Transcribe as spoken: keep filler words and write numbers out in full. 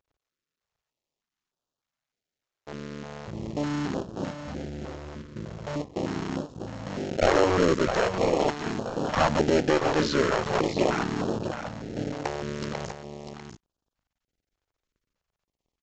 I don't know the devil. Probably didn't deserve me.